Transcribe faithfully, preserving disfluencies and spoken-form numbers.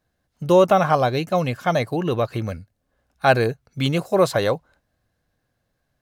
द' दानहालागै गावनि खानाइखौ लोबाखैमोन आरो बिनि खर' सायाव